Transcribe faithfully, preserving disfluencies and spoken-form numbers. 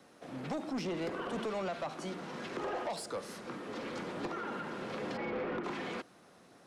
beaucoup gêné tout au long de la partie. Horskopf.